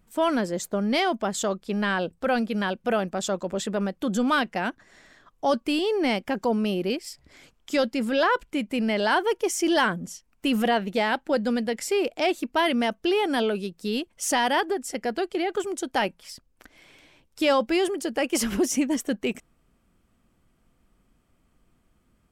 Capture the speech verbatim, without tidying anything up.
φώναζε στο νέο Πασόκ Κινάλ, πρώην Κινάλ, πρώην Πασόκ, όπως είπαμε, του Τζουμάκα, ότι είναι κακομοίρης και ότι βλάπτει την Ελλάδα και Σιλάνς. Τη βραδιά που εντωμεταξύ έχει πάρει με απλή αναλογική σαράντα τοις εκατό Κυριάκος Μητσοτάκης. Και ο οποίος Μητσοτάκης, όπως είδα στο TikTok,